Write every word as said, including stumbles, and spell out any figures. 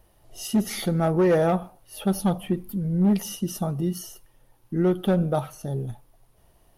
six chemin Weher, soixante-huit mille six cent dix Lautenbachzell